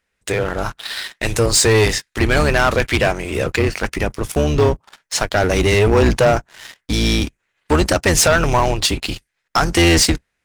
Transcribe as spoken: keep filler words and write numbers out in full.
Sí, ¿verdad? Entonces, primero que nada, respira mi vida, ¿ok? Respira profundo, saca el aire de vuelta y ponete a pensar nomás un chiqui. Antes de decir